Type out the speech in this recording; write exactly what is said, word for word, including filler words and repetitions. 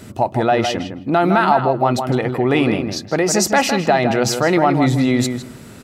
population, no matter what one's political leanings. But it's especially dangerous for anyone whose views